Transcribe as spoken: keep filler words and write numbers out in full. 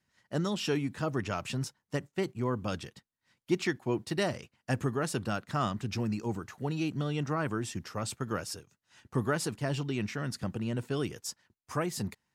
And they'll show you coverage options that fit your budget. Get your quote today at Progressive dot com to join the over twenty-eight million drivers who trust Progressive. Progressive Casualty Insurance Company and Affiliates. Price and